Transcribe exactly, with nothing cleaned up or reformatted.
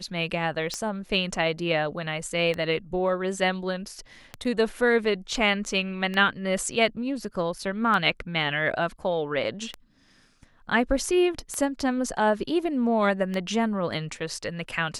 may gather some faint idea when I say that it bore resemblance to the fervid, chanting, monotonous, yet musical, sermonic manner of Coleridge. I perceived symptoms of even more than the general interest in the countenance